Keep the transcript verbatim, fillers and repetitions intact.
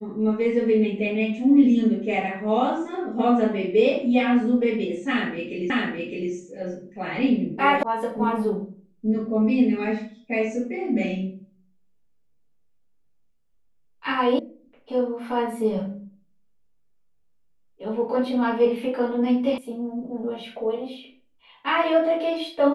Uma vez eu vi na internet um lindo que era rosa, rosa bebê e azul bebê, sabe? Aqueles, sabe? Aqueles azul clarinho. Ah, rosa com azul. Não combina? Eu acho que cai super bem. Aí, o que eu vou fazer? Eu vou continuar verificando na internet, sim, com duas cores. Ah, e outra questão